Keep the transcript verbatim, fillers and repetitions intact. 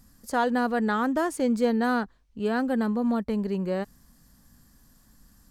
சால்னாவ நான் தான் செஞ்சேன்னா ஏங்க நம்ப மாட்டேங்கறீங்க?